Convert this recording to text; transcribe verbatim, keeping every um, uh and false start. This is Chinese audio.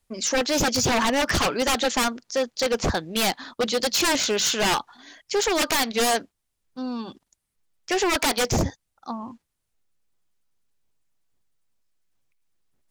你说这些之前我还没有考虑到这方这这个层面，我觉得确实是啊，就是我感觉，嗯，就是我感觉，嗯。